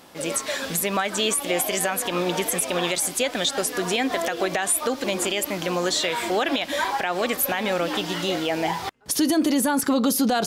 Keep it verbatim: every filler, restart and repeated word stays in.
Взаимодействие с Рязанским медицинским университетом, и что студенты в такой доступной, интересной для малышей форме проводят с нами уроки гигиены. Студенты Рязанского государственного